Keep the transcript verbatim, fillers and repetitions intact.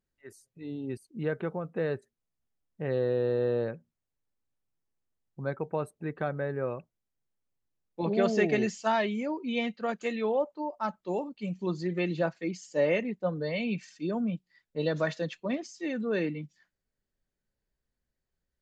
Isso, isso. E é o que acontece? É, como é que eu posso explicar melhor? Porque eu sei que ele O... saiu e entrou aquele outro ator, que inclusive ele já fez série também, e filme. Ele é bastante conhecido, ele.